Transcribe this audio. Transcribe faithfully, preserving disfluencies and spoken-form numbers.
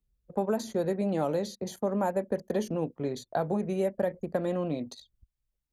La població de Vinyoles és formada per tres nuclis, avui dia pràcticament units.